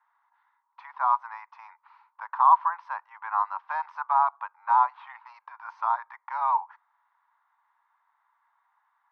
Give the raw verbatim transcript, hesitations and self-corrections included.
twenty eighteen. The conference that you've been on the fence about, but now you need to decide to go.